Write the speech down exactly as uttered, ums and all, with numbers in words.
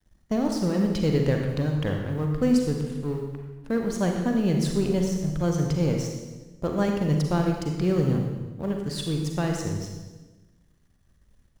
They also imitated their conductor and were pleased with the food, for it was like honey in sweetness and pleasant taste, but like in its body to bdellium, one of the sweet spices.